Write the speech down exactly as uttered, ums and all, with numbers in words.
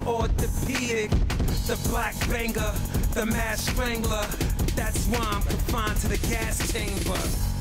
orthopedic, the black banger, the mass strangler. That's why I'm confined to the gas chamber.